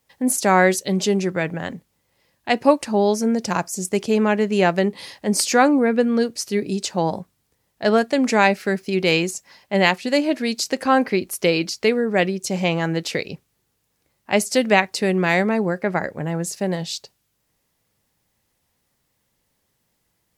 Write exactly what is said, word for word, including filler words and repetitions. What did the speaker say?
and stars and gingerbread men. I poked holes in the tops as they came out of the oven and strung ribbon loops through each hole. I let them dry for a few days, and after they had reached the concrete stage, they were ready to hang on the tree. I stood back to admire my work of art when I was finished.